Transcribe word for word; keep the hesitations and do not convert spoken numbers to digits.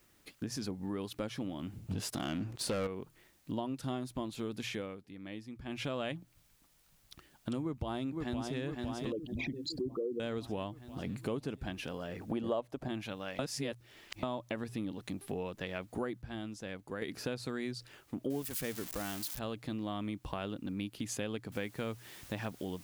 This is a real special one this time. So, long-time sponsor of the show, the amazing Pen Chalet. I know we're buying we're pens buying, here, pens here. Like you should still go there as well. Like, go to the Pen Chalet. We love the Pen Chalet. Let's see it. Well, everything you're looking for. They have great pens. They have great accessories from all of your favorite brands: Pelikan, Lamy, Pilot, Namiki, Sailor, Kaweco. They have all of